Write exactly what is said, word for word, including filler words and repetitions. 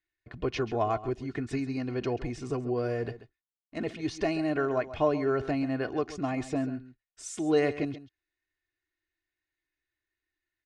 butcher block with, you can see the individual pieces of wood. And if you stain it or like polyurethane it, it looks nice and slick and